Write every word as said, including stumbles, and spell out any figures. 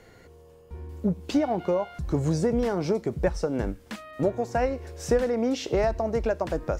Ou pire encore, que vous aimiez un jeu que personne n'aime. Mon conseil, serrez les miches et attendez que la tempête passe.